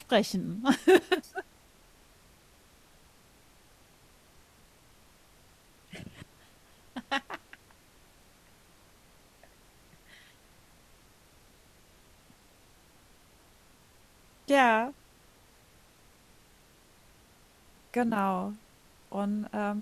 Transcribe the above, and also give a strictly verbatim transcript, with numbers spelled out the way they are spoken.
sprechen. Ja, genau. Und ähm,